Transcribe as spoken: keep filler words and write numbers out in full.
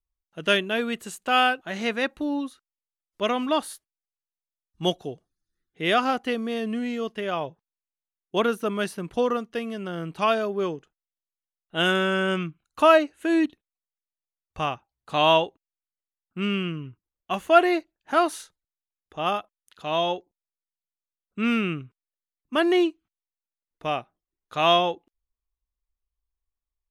I don't know where to start. I have apples, but I'm lost. Moko. He aha te mea nui o te ao. What is the most important thing in the entire world? Um, kai, food. Pa, kao. Hmm, a whare, house. Pa, kao. Hmm, money. Pa, kao.